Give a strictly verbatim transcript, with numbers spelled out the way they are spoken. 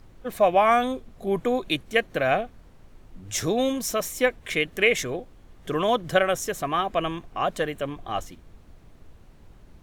अल्फ़वाङ्कूटु इत्यत्र झूम्सस्यक्षेत्रेषु तृणोद्धरणस्य समापनम् आचरितम् आसीत्।